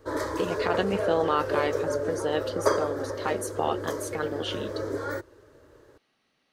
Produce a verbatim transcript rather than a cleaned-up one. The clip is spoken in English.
The Academy Film Archive has preserved his films Tight Spot and Scandal Sheet.